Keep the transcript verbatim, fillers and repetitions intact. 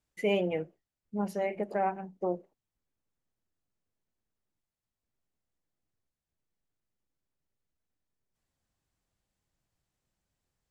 Diseño. No sé de qué trabajas tú.